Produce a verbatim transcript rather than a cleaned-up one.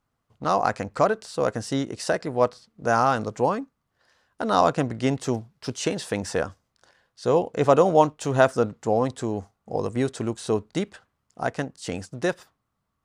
Now I can cut it so I can see exactly what there are in the drawing. And now I can begin to, to change things here. So if I don't want to have the drawing to, or the view to look so deep, I can change the depth.